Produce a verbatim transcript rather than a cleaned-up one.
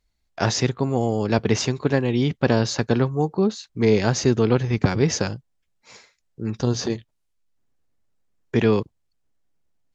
Hacer como la presión con la nariz para sacar los mocos me hace dolores de cabeza. Entonces, pero